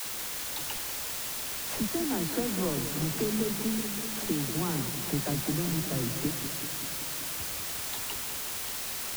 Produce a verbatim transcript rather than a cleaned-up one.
Site na Chevron nke Lekki Phase one dịka kilomita ise.